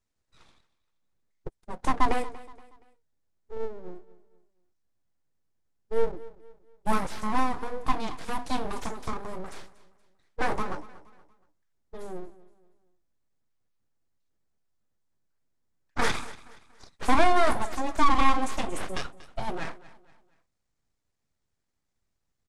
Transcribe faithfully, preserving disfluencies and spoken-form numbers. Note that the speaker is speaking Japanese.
抹茶カレー。うん。うん。いや、それは本当に最近めちゃめちゃ思います。まあでも、うん。あ、それはめちゃめちゃ羨ましいですね。いいな。